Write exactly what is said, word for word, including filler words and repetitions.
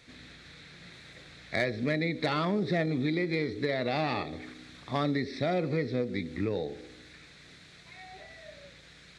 As many towns and villages there are on the surface of the globe,